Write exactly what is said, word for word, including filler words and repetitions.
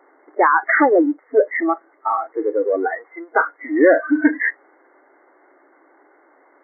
甲看了一次什么啊？这个叫做兰心大剧院。